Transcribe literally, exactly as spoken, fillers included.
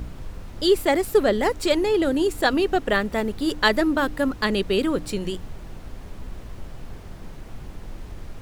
ఈ సరస్సు వల్ల చెన్నైలోని సమీప ప్రాంతానికి అదంబాక్కం అనే పేరు వచ్చింది.